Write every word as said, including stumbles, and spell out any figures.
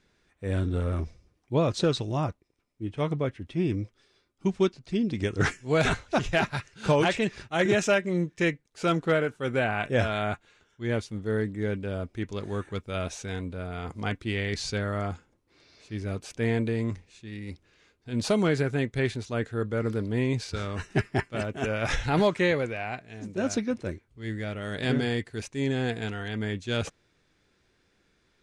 And, uh, well, it says a lot. You talk about your team. Who put the team together? Well, yeah. Coach? I can. I guess I can take some credit for that. Yeah. Uh, we have some very good uh, people that work with us, and uh, my P A, Sarah, she's outstanding. She, in some ways, I think patients like her better than me, so, but uh, I'm okay with that. And that's uh, a good thing. We've got our M A, Christina, and our M A, Justin.